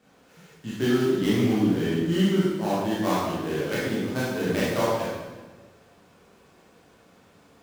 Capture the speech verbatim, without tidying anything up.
De spillede hjemme mod Ybe, og det var et rigtig interessant matchup.